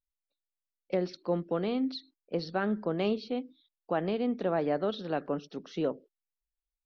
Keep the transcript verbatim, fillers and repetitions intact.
Els components es van conèixer quan eren treballadors de la construcció.